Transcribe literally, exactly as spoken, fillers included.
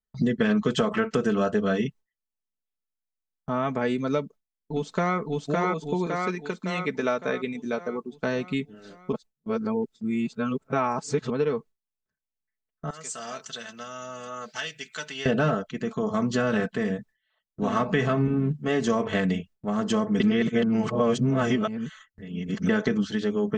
अपनी बहन को चॉकलेट तो दिलवा दे भाई। हाँ भाई, मतलब उसका उसका वो उसको उसका उससे दिक्कत नहीं उसका है कि दिलाता उसका है कि नहीं दिलाता उसका है, बट उसका है उसका कि हम्म, उस मतलब उसका उसका आशिक, समझ रहे हो। हाँ, उसके साथ साथ रहना। भाई दिक्कत ये है ना कि देखो हम जहाँ रहते हैं वहां हम्म। पे हम में जॉब है नहीं, वहां जॉब मिल मिल गई, नहीं है, नहीं है। नहीं, ये दिख गया कि दूसरी जगहों पे